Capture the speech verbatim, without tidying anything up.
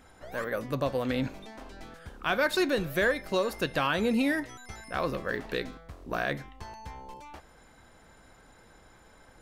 There we go, the bubble, I mean. I've actually been very close to dying in here. That was a very big lag.